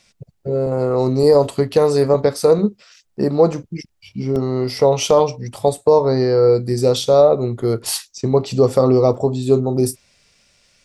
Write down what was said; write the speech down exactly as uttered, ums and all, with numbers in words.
Euh, on est entre quinze et vingt personnes. Et moi, du coup, je, je suis en charge du transport et euh, des achats. Donc, euh, c'est moi qui dois faire le rapprovisionnement des stocks